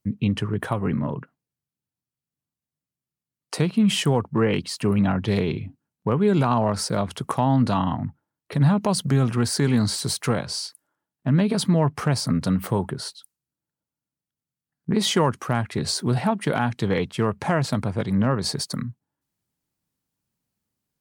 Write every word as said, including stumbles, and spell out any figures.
into recovery mode. Taking short breaks during our day, where we allow ourselves to calm down, can help us build resilience to stress and make us more present and focused. This short practice will help you activate your parasympathetic nervous system.